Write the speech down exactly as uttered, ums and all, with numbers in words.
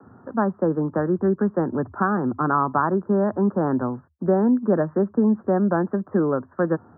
by saving thirty-three percent with Prime on all body care and candles. Then get a fifteen stem bunch of tulips for just